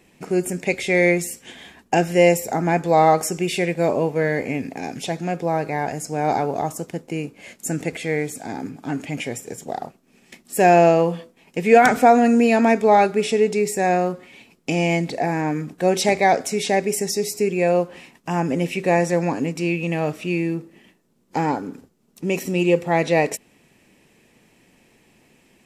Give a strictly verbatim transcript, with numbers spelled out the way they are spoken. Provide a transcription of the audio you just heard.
Include some pictures of this on my blog, so be sure to go over and um, check my blog out as well. I will also put the some pictures um, on Pinterest as well. So if you aren't following me on my blog, be sure to do so, and um, go check out Two Shabby Sisters Studio. Um, and if you guys are wanting to do, you know, a few um, mixed media projects,